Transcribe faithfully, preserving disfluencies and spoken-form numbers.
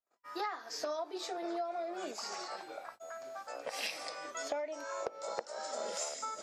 Yeah, so I'll be showing you all my moves. Starting.